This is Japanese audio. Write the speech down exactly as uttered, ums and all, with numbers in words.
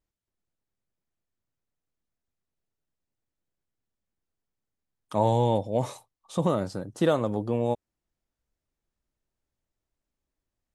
ああ、ほそうなんですね。ティラノ僕も